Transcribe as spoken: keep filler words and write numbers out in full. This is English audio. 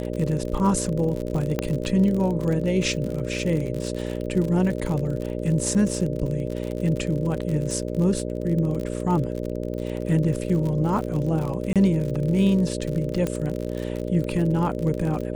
it is possible by the continual gradation of shades to run a color insensibly into what is most remote from it. And if you will not allow any of the means to be different, you cannot without